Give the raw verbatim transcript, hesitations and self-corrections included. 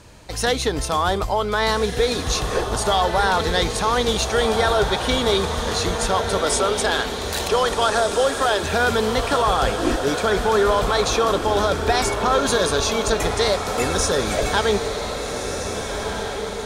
Relaxation time on Miami Beach. The star wowed in a tiny string yellow bikini as she topped up a suntan. Joined by her boyfriend Herman Nikolai, the twenty-four-year-old made sure to pull her best poses as she took a dip in the sea. Having